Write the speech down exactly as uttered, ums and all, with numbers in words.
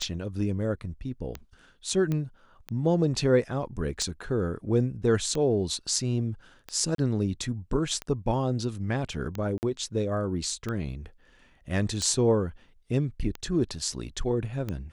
of the American people. Certain momentary outbreaks occur when their souls seem suddenly to burst the bonds of matter by which they are restrained, and to soar impetuously toward heaven.